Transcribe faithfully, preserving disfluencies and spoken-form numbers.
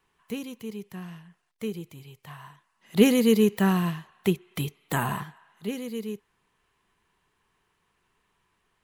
Тири-тири-та, тири-тири-та, ри-ри-ри-ри-та, ти-ти-та, ри-ри-ри-ри.